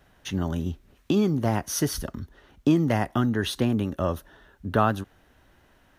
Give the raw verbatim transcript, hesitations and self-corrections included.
in that system, in that understanding of God's